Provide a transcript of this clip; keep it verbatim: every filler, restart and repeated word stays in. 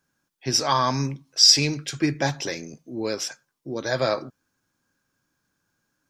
His arm seemed to be battling with whatever